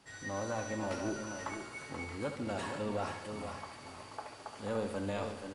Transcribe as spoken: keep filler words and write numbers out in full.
nó ra cái màu vụ rất là cơ bản. Đây về phần neo.